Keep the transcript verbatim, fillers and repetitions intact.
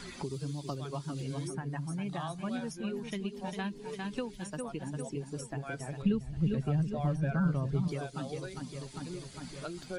گروه مقابل با حمله مسلحانه در افغانی به سوی او شلیک کردند که او پس از تیراندازی گسترده در کلوب مجاهدین را به گروگان گرفتند.